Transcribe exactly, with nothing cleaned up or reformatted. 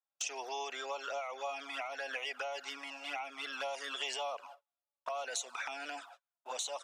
الشهور والأعوام على العباد من نعم الله الغزار. قال سبحانه: وسخر